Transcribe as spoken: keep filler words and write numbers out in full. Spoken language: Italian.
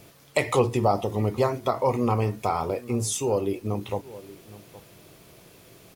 È coltivato come pianta ornamentale in suoli non troppo